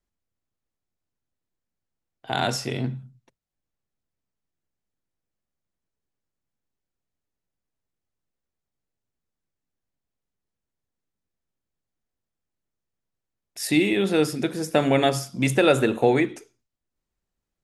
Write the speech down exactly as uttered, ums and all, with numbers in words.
Ah, sí. Sí, o sea, siento que sí están buenas. ¿Viste las del Hobbit?